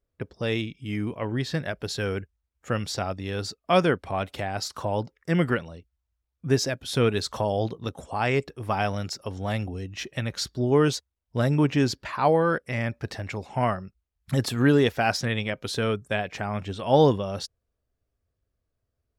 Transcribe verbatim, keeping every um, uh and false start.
to play you a recent episode from Saadhya's other podcast called Immigrantly. This episode is called The Quiet Violence of Language and explores language's power and potential harm. It's really a fascinating episode that challenges all of us